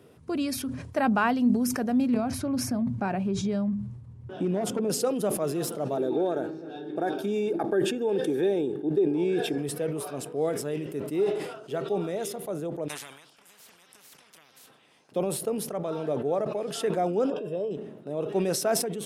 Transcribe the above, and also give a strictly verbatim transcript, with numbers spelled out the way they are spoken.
Por isso, trabalha em busca da melhor solução para a região. E nós começamos a fazer esse trabalho agora para que, a partir do ano que vem, o DENIT, o Ministério dos Transportes, a N T T, já comece a fazer o planejamento. Então, nós estamos trabalhando agora para chegar um ano que vem, na hora de começar essa discussão.